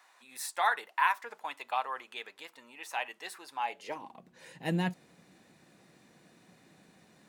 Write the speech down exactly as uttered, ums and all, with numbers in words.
You started after the point that God already gave a gift, and you decided this was my job. And that's